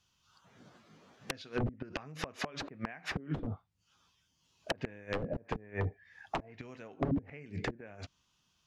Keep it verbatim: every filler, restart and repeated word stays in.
Altså, at vi er blevet bange for, at folk skal mærke følelser. At, øh, at øh, ej, det var da ubehageligt, det der.